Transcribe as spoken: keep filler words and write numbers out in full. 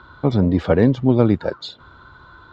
En diferents modalitats.